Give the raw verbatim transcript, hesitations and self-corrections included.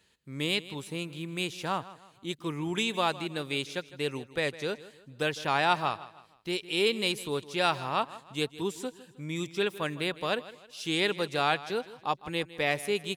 में तुसें गी म्हेशा इक रूढ़िवादी नवेशक दे रूपै च दर्शाया हा ते एह् नेईं सोचेआ हा जे तुस म्यूचुअल फंडें पर शेयर बजार च अपने पैसे गी